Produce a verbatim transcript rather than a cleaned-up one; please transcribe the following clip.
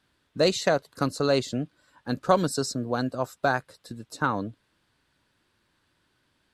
They shouted consolation and promises and went off back to the town.